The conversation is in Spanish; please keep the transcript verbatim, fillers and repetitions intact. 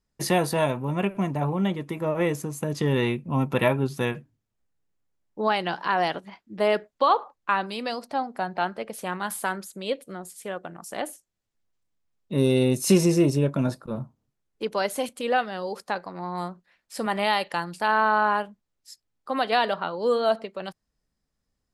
O sea, o sea, vos me recomendás una y yo te digo, "Ve, eso está chévere, o me podría gustar". Bueno, a ver, de de pop, a mí me gusta un cantante que se llama Sam Smith, no sé si lo conoces. Eh, sí, sí, sí, sí, la conozco. Tipo, ese estilo me gusta, como su manera de cantar, s- cómo llega a los agudos, tipo, no